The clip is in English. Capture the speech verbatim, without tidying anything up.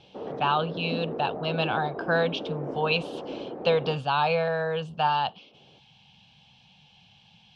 valued, that women are encouraged to voice their desires, that